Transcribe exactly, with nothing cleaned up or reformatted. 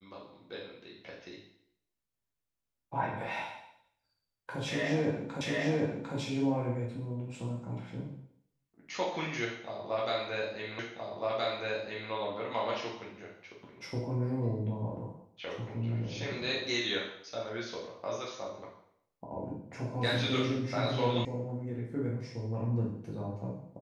Malum benim değil Peti. Vay be. E, Kaçıncı, kaçıncı, kaçıncı mağlubiyetin oldu bu sana karşı? Çokuncu. Allah ben de emin Allah ben de emin olamıyorum ama çokuncu. Çokuncu. Çok ünlü mü oldu abi? Çok Çokuncu. ünlü mü oldu? Şimdi geliyor sana bir soru. Hazırsan mı? Abi çok hazır Gerçi dur. değilim Ben çünkü benim sordum. sormam gerekiyor. Benim sorularım da bitti zaten.